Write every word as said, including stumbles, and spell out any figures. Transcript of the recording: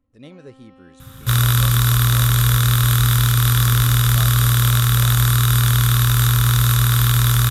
The name of the Hebrews became